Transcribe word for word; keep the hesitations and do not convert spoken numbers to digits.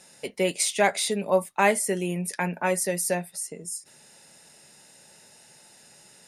the extraction of isolines and isosurfaces.